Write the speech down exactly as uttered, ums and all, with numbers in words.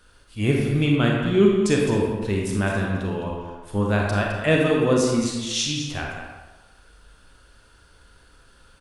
Give me my beautiful, pleads Madame Dor, for that I ever was his she-cat.